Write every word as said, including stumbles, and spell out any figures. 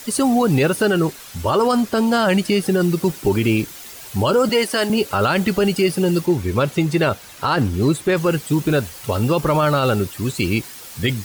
దేశం ఓ నిరసనను బలవంతంగా అణిచేసినందుకు పొగిడి, మరో దేశాన్ని అలాంటి పని చేసినందుకు విమర్శించిన ఆ న్యూస్ పేపర్ చూపిన ద్వంద్వ ప్రమాణాలను చూసి దిగ్